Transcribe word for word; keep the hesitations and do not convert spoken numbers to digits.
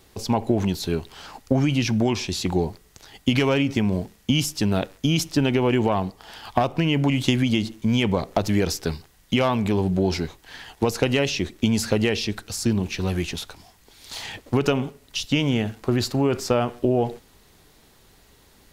смоковницею, увидишь больше сего. И говорит ему: истинно, истинно говорю вам, отныне будете видеть небо отверстым и ангелов Божьих, восходящих и нисходящих к Сыну Человеческому. В этом чтении повествуется о